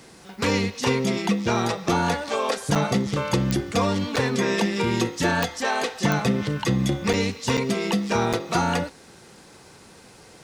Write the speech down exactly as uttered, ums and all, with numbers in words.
Mi chiquita babosa, cómeme y cha cha cha. Mi chiquita